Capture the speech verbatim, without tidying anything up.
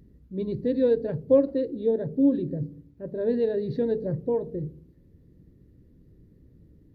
Ministerio de Transporte y Obras Públicas, a través de la División de Transporte.